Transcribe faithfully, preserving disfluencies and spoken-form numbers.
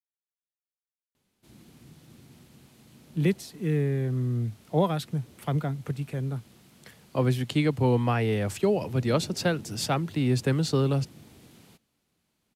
lidt øh, overraskende fremgang på de kanter. Og hvis vi kigger på Mariager Fjord, hvor de også har talt samtlige stemmesedler,